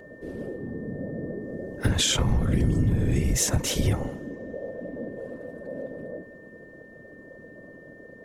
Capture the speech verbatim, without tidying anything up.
Un champ lumineux et scintillant.